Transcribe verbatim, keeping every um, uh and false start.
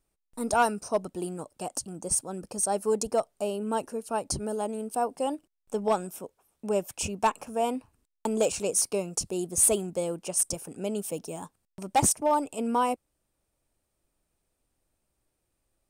And I'm probably not getting this one because I've already got a Microfighter Millennium Falcon, the one for, with Chewbacca in, and literally it's going to be the same build, just different minifigure. The best one, in my